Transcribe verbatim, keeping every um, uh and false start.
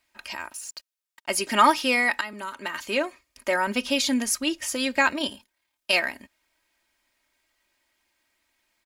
podcast. As you can all hear, I'm not Matthew. They're on vacation this week, so you've got me, Erin.